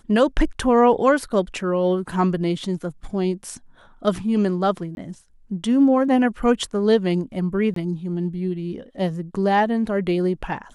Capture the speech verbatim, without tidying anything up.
No pictorial or sculptural combinations of points of human loveliness do more than approach the living and breathing human beauty as it gladdens our daily path.